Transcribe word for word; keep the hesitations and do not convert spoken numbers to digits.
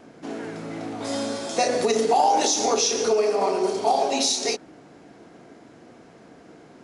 That with all this worship going on and with all these things,